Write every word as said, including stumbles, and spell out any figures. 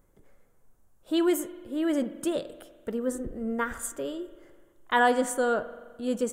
He was he was a dick, but he wasn't nasty. And I just thought, you're just